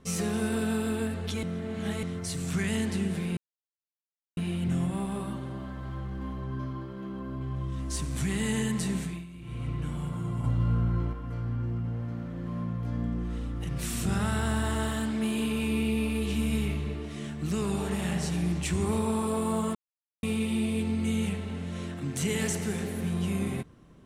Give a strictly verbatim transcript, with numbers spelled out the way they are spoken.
Draw me near, I'm desperate for you.